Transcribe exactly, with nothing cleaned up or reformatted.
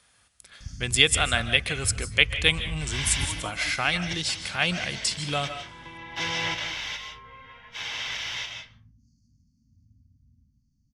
Wenn Sie jetzt an ein leckeres Gebäck denken, sind Sie wahrscheinlich kein ITler.